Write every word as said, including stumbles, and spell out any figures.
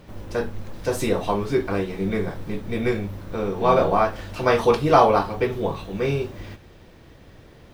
จะจะเสียความรู้สึกอะไรอย่างนิดนึงอ่ะนิดนิดนึงเออว่าแบบว่าทำไมคนที่เรารักเราเป็นห่วงเขาไม่